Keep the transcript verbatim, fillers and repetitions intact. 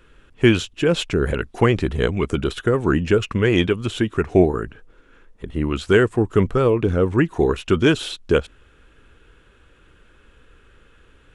His jester had acquainted him with the discovery just made of the secret hoard, and he was therefore compelled to have recourse to this des-